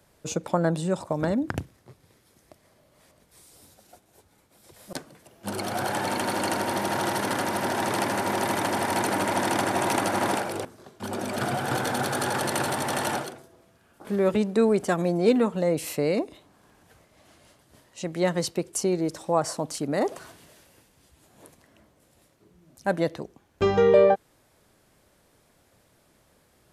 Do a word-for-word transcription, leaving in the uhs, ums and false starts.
Je prends la mesure quand même. Le rideau est terminé, l'ourlet est fait. J'ai bien respecté les trois centimètres. À bientôt.